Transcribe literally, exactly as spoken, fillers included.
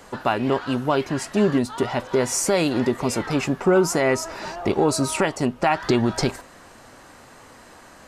By not inviting students to have their say in the consultation process, they also threatened that they would take